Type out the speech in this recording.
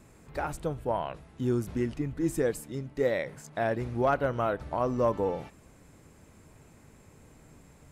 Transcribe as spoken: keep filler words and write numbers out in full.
Custom font. Use built-in presets in text, adding watermark or logo.